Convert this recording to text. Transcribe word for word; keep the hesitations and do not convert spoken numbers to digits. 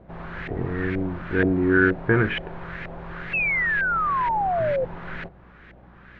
and then you're finished.